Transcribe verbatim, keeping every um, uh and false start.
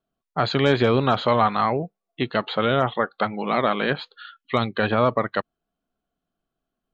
Església d'una sola nau i capçalera rectangular a l'est, flanquejada per capitells.